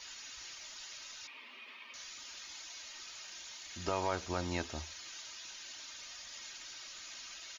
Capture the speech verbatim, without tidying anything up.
давай планета